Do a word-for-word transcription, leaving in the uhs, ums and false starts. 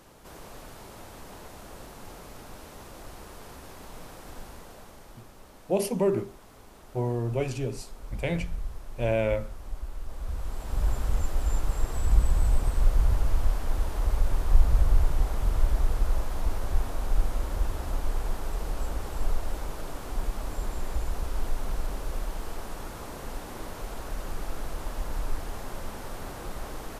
O subúrbio, por dois dias, entende? É...